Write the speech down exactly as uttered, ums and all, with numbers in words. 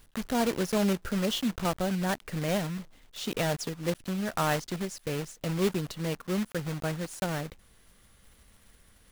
"I thought it was only permission, Papa, not command," she answered, lifting her eyes to his face and moving to make room for him by her side.